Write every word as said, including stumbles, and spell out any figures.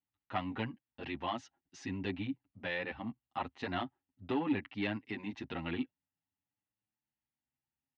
കങ്കൺ, റിവാസ്, സിന്ദഗി, ബേരഹം, അർച്ചന, ദോ ലഡ്കിയാൻ എന്നീ ചിത്രങ്ങളിൽ